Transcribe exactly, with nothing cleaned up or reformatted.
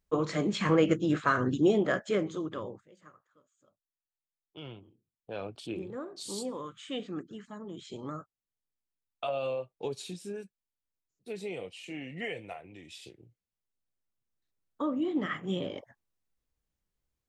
有城墙的一个地方，里面的建筑都非常有特色。嗯，了你解。呢？你有去什么地方旅行吗？呃，我其实最近有去越南旅行。哦，越南耶，